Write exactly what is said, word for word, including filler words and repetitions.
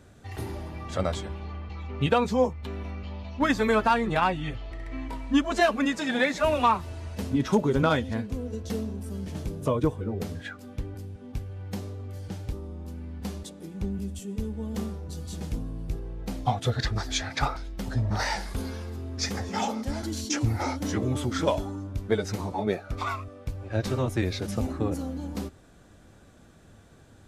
上大学。你当初为什么要答应你阿姨？你不在乎你自己的人生了吗？你出轨的那一天，早就毁了我的人生。帮我做一个正版的学生证。我跟你们现在要穷啊，职工宿舍，为了蹭课方便。你还知道自己是蹭课的？